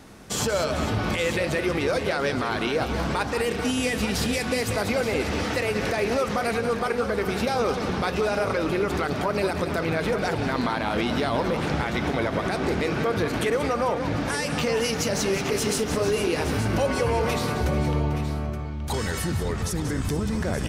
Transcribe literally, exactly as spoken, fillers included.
¿Es en serio mi doña? Ave María. Va a tener diecisiete estaciones, treinta y dos van a ser los barrios beneficiados. Va a ayudar a reducir los trancones, la contaminación. Es una maravilla, hombre, así como el aguacate. Entonces, ¿quiere uno o no? Ay, qué dicha, si ve que sí se podía. Obvio, Bobis. Con el fútbol se inventó el engaño.